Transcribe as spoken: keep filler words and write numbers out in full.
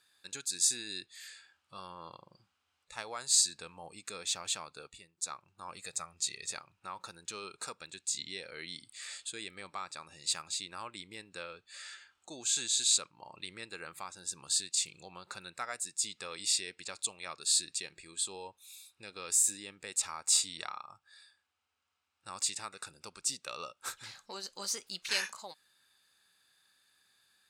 就只是呃台湾史的某一个小小的篇章，然后一个章节这样，然后可能就课本就几页而已，所以也没有办法讲得很详细。然后里面的故事是什么，里面的人发生什么事情，我们可能大概只记得一些比较重要的事件，比如说那个私烟被查气啊，然后其他的可能都不记得了。我我是一片空。